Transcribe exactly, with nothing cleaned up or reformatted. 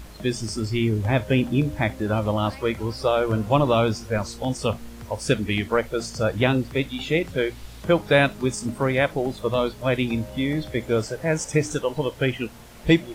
businesses here who have been impacted over the last week or so, and one of those is our sponsor of seven for You Breakfast, uh, Young's Veggie Shed, who helped out with some free apples for those waiting in queues, because it has tested a lot of people, people